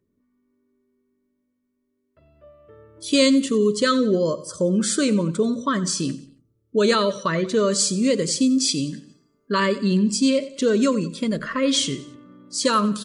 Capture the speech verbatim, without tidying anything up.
天主将我从睡梦中唤醒，我要怀着喜悦的心情来迎接这又一天的开始，向